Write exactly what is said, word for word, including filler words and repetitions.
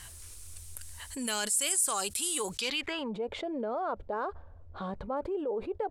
નર્સે સોયથી યોગ્ય રીતે ઇન્જેક્શન ન આપતા હાથમાંથી લોહી ટપક્યું.